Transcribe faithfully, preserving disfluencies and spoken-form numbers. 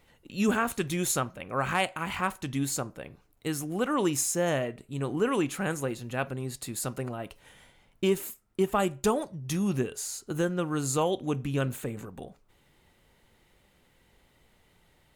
you have to do something, or I, I have to do something, is literally said, you know, literally translates in Japanese to something like, if if I don't do this, then the result would be unfavorable.